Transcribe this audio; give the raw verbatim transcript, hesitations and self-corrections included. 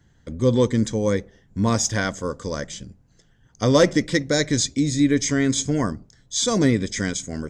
A good-looking toy, must-have for a collection. I like that Kickback is easy to transform. So many of the Transformers